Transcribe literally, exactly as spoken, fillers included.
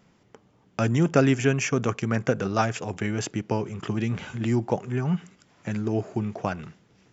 a new television show documented the lives of various people including Liew Geok Leong and Loh Hoong Kwan